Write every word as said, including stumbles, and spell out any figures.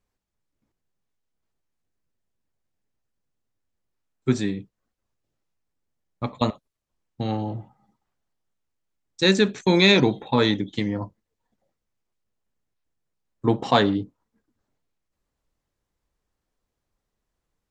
그지? 약간, 어, 재즈풍의 로파이 느낌이야. 로파이.